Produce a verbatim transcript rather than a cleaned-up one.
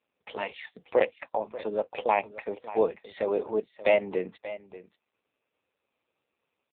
place the brick onto the plank of wood so it would bend and bend and